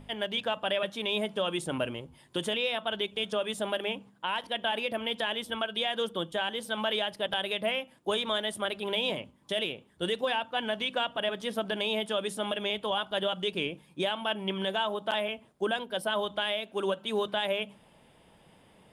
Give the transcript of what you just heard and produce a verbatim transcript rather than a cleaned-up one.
नदी का पर्यवेक्षी नहीं है चौबीस नंबर में। तो चलिए यहाँ पर देखते हैं चौबीस नंबर में आज का टारगेट हमने चालीस नंबर दिया है दोस्तों, चालीस नंबर आज का टारगेट है, कोई माइनस मार्किंग नहीं है। चलिए तो देखो आपका नदी का पर्यवेक्षी शब्द नहीं है चौबीस नंबर में, तो आपका जवाब देखिए यहाँ पर निम्नगा होता है, कुलंकषा होता है, कुलवती होता है,